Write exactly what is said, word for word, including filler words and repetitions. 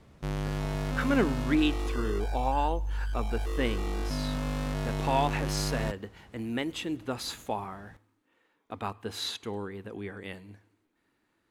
I'm going to read through all of the things that Paul has said and mentioned thus far about this story that we are in.